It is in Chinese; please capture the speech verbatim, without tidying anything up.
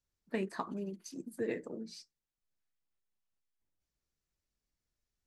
备考秘籍这类东西。